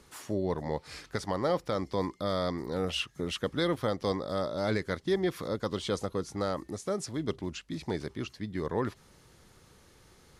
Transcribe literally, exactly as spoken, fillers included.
форму. Космонавты Антон э, Шкаплеров и Антон э, Олег Артемьев, который сейчас находится на станции, выберут лучшие письма и запишут видеоролик.